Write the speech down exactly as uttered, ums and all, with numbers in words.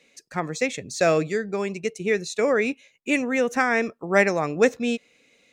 conversation. So you're going to get to hear the story in real time right along with me.